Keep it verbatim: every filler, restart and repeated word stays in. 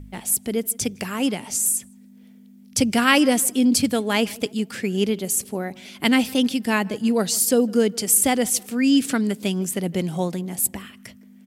us, but it's to guide us, to guide us into the life that you created us for. And I thank you, God, that you are so good to set us free from the things that have been holding us back.